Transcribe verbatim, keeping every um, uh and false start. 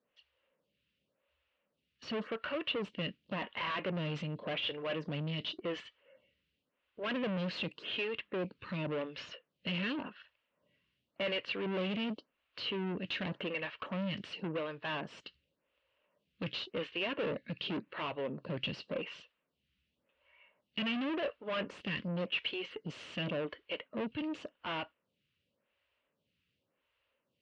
So for coaches, that, that agonizing question, what is my niche, is one of the most acute big problems they have. And it's related to attracting enough clients who will invest, which is the other acute problem coaches face. And I know that once that niche piece is settled, it opens up